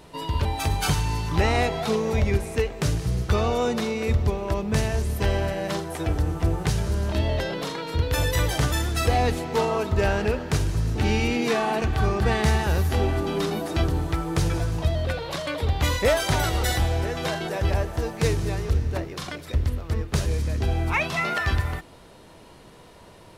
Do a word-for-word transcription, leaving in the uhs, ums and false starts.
Лікую си коні по месецу, десь поляну і ярко месу.